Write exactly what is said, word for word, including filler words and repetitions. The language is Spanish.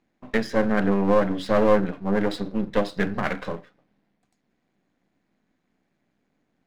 es análogo al usado en los modelos ocultos de Markov.